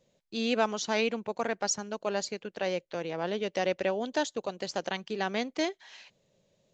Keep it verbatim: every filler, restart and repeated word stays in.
y vamos a ir un poco repasando cuál ha sido tu trayectoria, ¿vale? Yo te haré preguntas, tú contesta tranquilamente